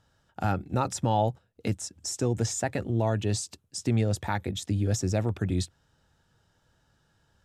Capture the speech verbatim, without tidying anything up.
Um, not small. It's still the second largest stimulus package the U S has ever produced.